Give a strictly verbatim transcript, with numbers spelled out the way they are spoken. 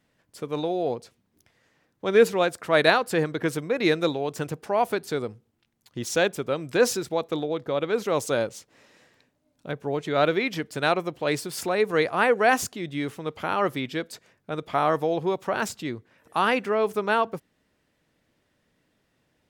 to the Lord. When the Israelites cried out to him because of Midian, the Lord sent a prophet to them. He said to them, "This is what the Lord God of Israel says. I brought you out of Egypt and out of the place of slavery. I rescued you from the power of Egypt and the power of all who oppressed you. I drove them out before